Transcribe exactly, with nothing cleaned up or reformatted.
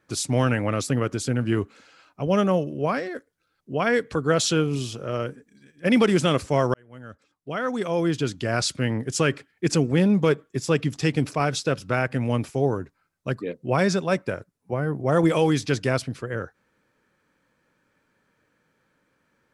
this morning when I was thinking about this interview. I want to know why, why progressives, uh, anybody who's not a far right winger, why are we always just gasping? It's like, it's a win, but it's like you've taken five steps back and one forward. Like, yeah. Why is it like that? Why, why are we always just gasping for air?